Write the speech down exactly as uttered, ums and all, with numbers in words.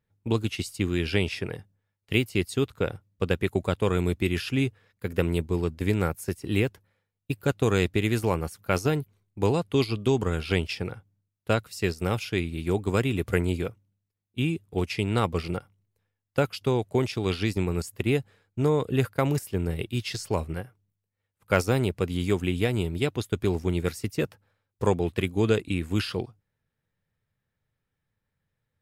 благочестивые женщины. Третья тетка, под опеку которой мы перешли, когда мне было двенадцать лет, и которая перевезла нас в Казань, была тоже добрая женщина. Так все знавшие ее говорили про нее. И очень набожна. Так что кончила жизнь в монастыре, но легкомысленная и тщеславная. В Казани под ее влиянием я поступил в университет, пробыл три года и вышел.